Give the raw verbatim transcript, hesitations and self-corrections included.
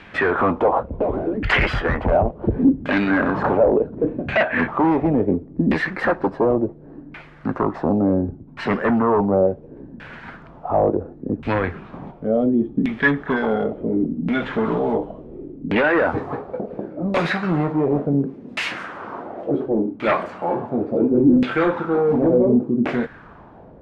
Je gewoon toch, toch Chris, weet je wel. En uh, dat is geweldig. Goeie herinnering. Het is exact hetzelfde. Net ook zo'n uh, zo'n enorme houder. Mooi. Ja, die is, ik denk uh, van net voor de oorlog. Ja, ja. Oh, sorry, heb je even... Dat is gewoon... Ja, het is gewoon een grotere...